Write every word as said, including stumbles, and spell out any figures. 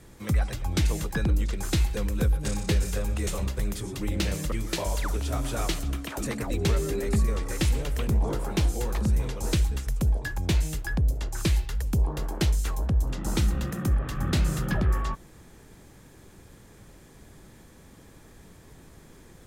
Got the toe within them, you can them lift them, bend them, give them things to remember. You fall through the chop shop. Take a deep breath and exhale. Exhale, friend, boyfriend, bored as hell.